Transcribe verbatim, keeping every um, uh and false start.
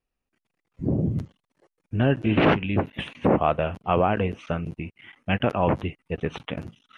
Nor did Philip's father award his son the Medal of the Resistance.